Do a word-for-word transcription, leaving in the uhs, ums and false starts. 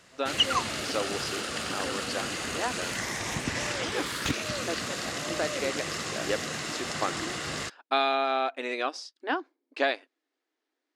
done, so we'll see how it works out. Yeah. I'm glad you guys. Yep, super fun. Uh, anything else? No. Okay.